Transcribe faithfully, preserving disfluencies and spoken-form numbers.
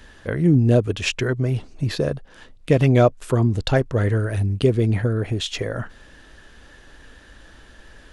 "You never disturb me," he said, getting up from the typewriter and giving her his chair.